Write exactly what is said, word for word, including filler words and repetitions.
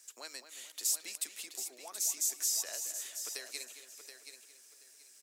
women to speak to people who want to see success, but they're getting, but they're getting